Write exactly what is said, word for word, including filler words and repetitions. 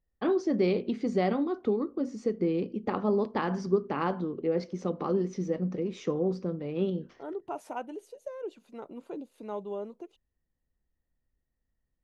Era um C D e fizeram uma tour com esse C D e tava lotado, esgotado. Eu acho que em São Paulo eles fizeram três shows também. Ano passado eles fizeram, tipo, final- não foi no final do ano, teve.